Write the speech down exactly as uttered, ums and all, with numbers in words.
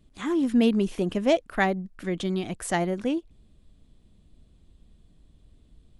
"Now you've made me think of it," cried Virginia excitedly.